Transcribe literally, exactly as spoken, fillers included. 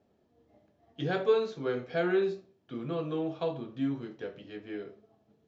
It happens when parents do not know how to deal with their behaviour